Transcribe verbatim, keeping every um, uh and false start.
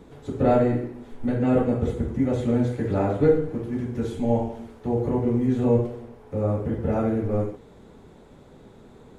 Se pravi, mednarodna perspektiva slovenske glasbe. Kot vidite, smo to okroglo mizo uh, pripravili v